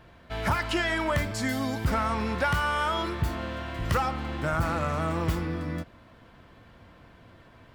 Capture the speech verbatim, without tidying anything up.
I can't wait to come down, drop down.